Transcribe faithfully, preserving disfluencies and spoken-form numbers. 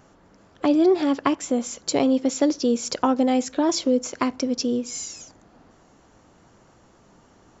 I didn't have access to any facilities to organize grassroots activities.